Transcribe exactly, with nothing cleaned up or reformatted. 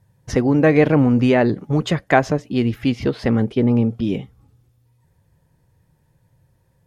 Segunda Guerra Mundial, muchas casas y edificios se mantienen en pie.